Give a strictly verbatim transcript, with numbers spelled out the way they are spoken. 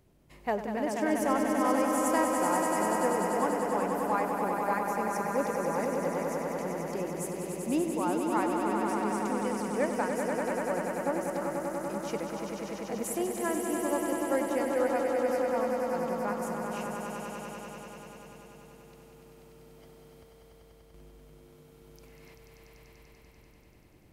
Health Minister Zahid Malik said that another one point five crore vaccines would arrive in the next fifteen days. Meanwhile, private university students were vaccinated for the first time in Chile. At the same time, people of the third gender have responded under vaccination.